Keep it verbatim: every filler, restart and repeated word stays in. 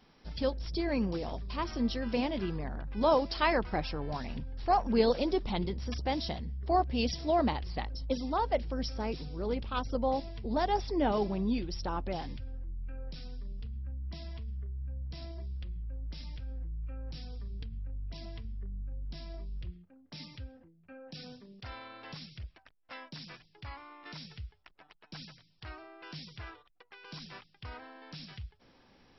tilt steering wheel, passenger vanity mirror, low tire pressure warning, front wheel independent suspension, four-piece floor mat set. Is love at first sight really possible? Let us know when you stop in.